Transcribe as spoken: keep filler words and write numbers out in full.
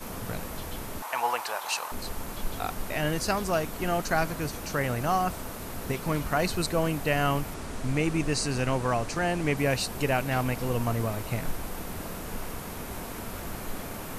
Right. And we'll link to that in the show notes. Uh, and it sounds like, you know, traffic is trailing off. Bitcoin price was going down. Maybe this is an overall trend. Maybe I should get out now and make a little money while I can.